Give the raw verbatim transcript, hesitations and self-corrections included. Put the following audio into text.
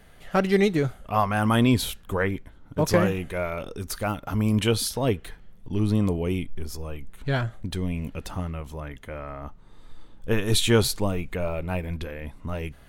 How did your knee do? Oh, man, my knee's great. It's okay. like, uh, it's got, I mean, just like losing the weight is like yeah. doing a ton of like, uh, it's just like uh, night and day. Like